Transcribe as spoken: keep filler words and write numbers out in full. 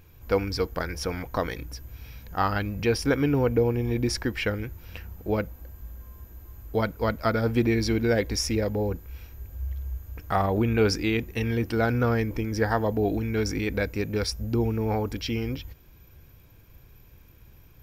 thumbs up and some comments, and just let me know down in the description what what what other videos you would like to see about uh, Windows eight, and little annoying things you have about Windows eight that you just don't know how to change.